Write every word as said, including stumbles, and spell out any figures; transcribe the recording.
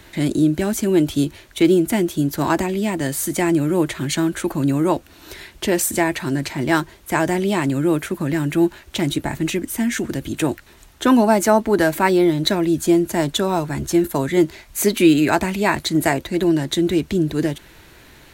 因标签问题决定暂停从澳大利亚的四家牛肉厂商出口牛肉。这四家厂的产量在澳大利亚牛肉出口量中占据 百分之三十五 的比重。中国外交部的发言人赵立坚在周二晚间否认此举与澳大利亚正在推动的针对病毒的